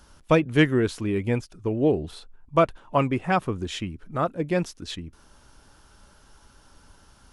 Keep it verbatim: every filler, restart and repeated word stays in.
Fight vigorously against the wolves, but on behalf of the sheep, not against the sheep.